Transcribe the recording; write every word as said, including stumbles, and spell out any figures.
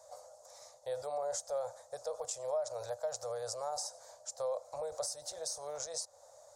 Я думаю, что это очень важно для каждого из нас, что мы посвятили свою жизнь